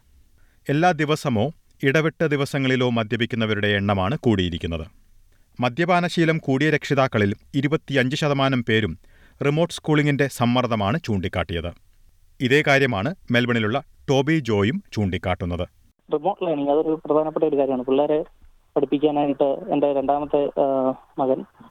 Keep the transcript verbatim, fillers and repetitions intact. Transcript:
എല്ലാ ദിവസമോ ഇടവിട്ട ദിവസങ്ങളിലോ മദ്യപിക്കുന്നവരുടെ എണ്ണമാണ് കൂടിയിരിക്കുന്നത്. മദ്യപാനശീലം കൂടിയ രക്ഷിതാക്കളിൽ ഇരുപത്തിയഞ്ച് ശതമാനം പേരും റിമോട്ട് സ്കൂളിംഗിന്റെ സമ്മർദ്ദമാണ് ചൂണ്ടിക്കാട്ടിയത്. ഇതേ കാര്യമാണ് മെൽബണിലുള്ള ടോബി ജോയും ചൂണ്ടിക്കാട്ടുന്നത്. റിമോട്ട് ലേണിംഗ് അതൊരു പ്രധാനപ്പെട്ട ഒരു കാര്യമാണ്. പിള്ളേരെ പഠിപ്പിക്കാനായിട്ട് എൻ്റെ രണ്ടാമത്തെ മകൻ